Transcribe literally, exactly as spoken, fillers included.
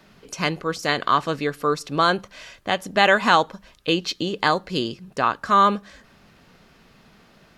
ten percent off of your first month. That's BetterHelp, H E L P dot com.